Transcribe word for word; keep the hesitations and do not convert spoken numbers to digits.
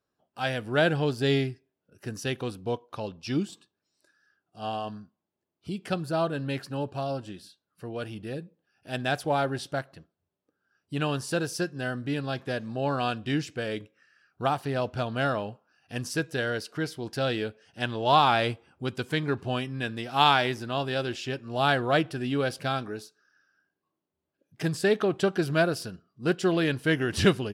I have read Jose Canseco's book called Juiced. Um, he comes out and makes no apologies for what he did, and that's why I respect him. You know, instead of sitting there and being like that moron douchebag, Rafael Palmeiro, and sit there, as Chris will tell you, and lie with the finger pointing and the eyes and all the other shit and lie right to the U S Congress. Canseco took his medicine, literally and figuratively.